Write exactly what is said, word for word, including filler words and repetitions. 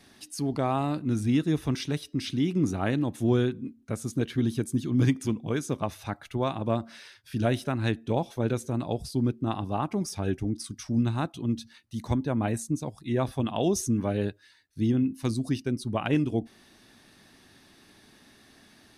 sogar eine Serie von schlechten Schlägen sein, obwohl das ist natürlich jetzt nicht unbedingt so ein äußerer Faktor, aber vielleicht dann halt doch, weil das dann auch so mit einer Erwartungshaltung zu tun hat und die kommt ja meistens auch eher von außen, weil wen versuche ich denn zu beeindrucken?